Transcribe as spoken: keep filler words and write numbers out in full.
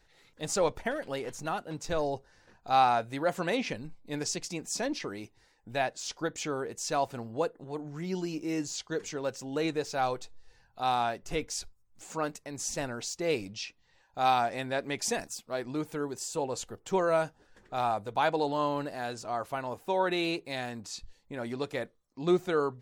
And so apparently it's not until uh, the Reformation in the sixteenth century that Scripture itself and what, what really is Scripture, let's lay this out, uh, takes front and center stage. Uh, and that makes sense, right? Luther with Sola Scriptura, uh, the Bible alone as our final authority. And, you know, you look at Luther